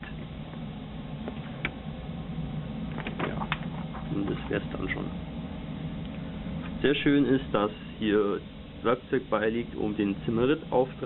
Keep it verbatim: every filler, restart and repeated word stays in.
Ja, und das wäre es dann schon. Sehr schön ist, dass hier Werkzeug beiliegt, um den Zimmerritt aufzunehmen.